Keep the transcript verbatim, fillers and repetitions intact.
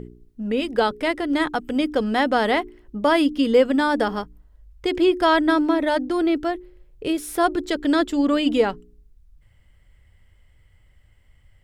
में गाह्कै कन्नै अपने कम्मै बारै ब्हाई किले बनाऽ दा हा ते फ्ही करारनामा रद्द होने पर एह् सब चकनाचूर होई गेआ।